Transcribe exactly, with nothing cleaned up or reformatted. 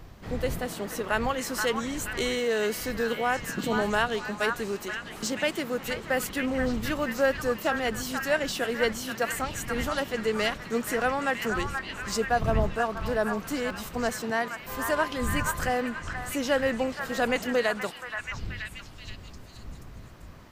Contestation, c'est vraiment les socialistes et euh, ceux de droite qui en ont marre et qui n'ont pas été votés. J'ai pas été votée parce que mon bureau de vote fermait à dix-huit heures et je suis arrivée à dix-huit heures cinq, c'était le jour de la fête des mères, donc c'est vraiment mal tombé. J'ai pas vraiment peur de la montée du Front National. Il faut savoir que les extrêmes, c'est jamais bon, il faut jamais tomber là-dedans.